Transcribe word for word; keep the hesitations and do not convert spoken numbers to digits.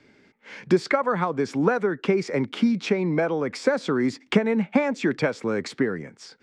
Discover how this leather case and keychain metal accessories can enhance your Tesla experience.